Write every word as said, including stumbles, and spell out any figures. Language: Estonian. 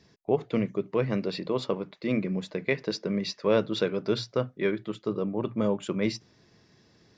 Kohtunikud põhjendasid osavõtutingimuste kehtestamist vajadusega tõsta ja ühtlustada murdmaajooksu meistrivõistluste korraldamise korda.